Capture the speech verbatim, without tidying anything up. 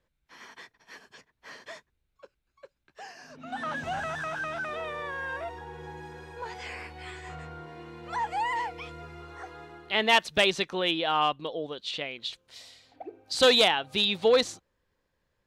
And that's basically um, all that's changed. So yeah, the voice...